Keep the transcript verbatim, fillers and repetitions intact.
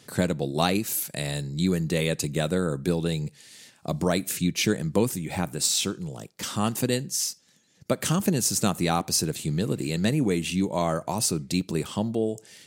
incredible life, and you and Dea together are building a bright future, and both of you have this certain like confidence. But confidence is not the opposite of humility. In many ways, you are also deeply humble.